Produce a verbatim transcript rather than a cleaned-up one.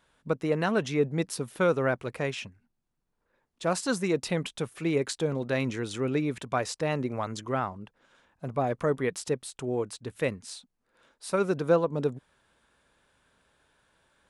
but the analogy admits of further application. Just as the attempt to flee external danger is relieved by standing one's ground and by appropriate steps towards defense, so the development of